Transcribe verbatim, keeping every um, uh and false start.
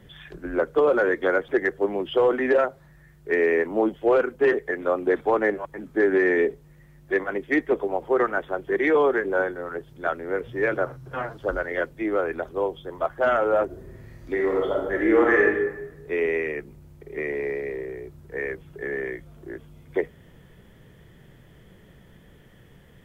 la, toda la declaración que fue muy sólida, eh, muy fuerte, en donde pone nuevamente de, de manifiesto como fueron las anteriores, la de la, la Universidad de la Matanza, la negativa de las dos embajadas, digo, los anteriores eh, eh, eh, eh, que